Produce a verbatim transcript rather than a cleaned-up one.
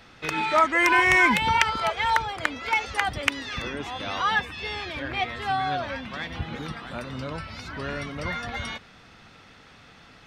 Go Greening! And Owen and Jacob and Austin and Mitchell and right in the middle, square in the middle.